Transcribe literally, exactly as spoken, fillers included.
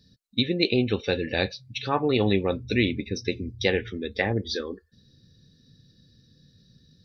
Even the Angel Feather decks, which commonly only run three because they can get it from the damage zone,